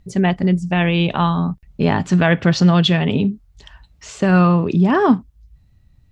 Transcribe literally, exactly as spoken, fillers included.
met, and it's very, uh, yeah, it's a very personal journey. So yeah.